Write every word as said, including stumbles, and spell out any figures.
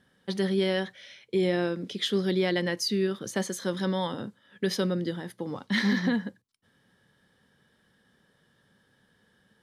derrière et euh, quelque chose relié à la nature, ça, ça serait vraiment euh, le summum du rêve pour moi. Mmh.